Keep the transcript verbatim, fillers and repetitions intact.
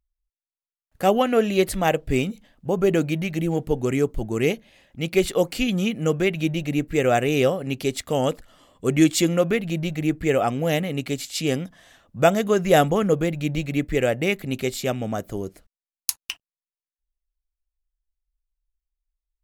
Kawuono liet mar piny bobedo gi digri mopogore opogore, nikech okinyi nobed gi digri piero ariyo nikech koth, odiechieng' nobed gi digri piero ang'wen nikech chieng', bang'e godhiambo nobed gi digri piero adek nikech yamo mathoth.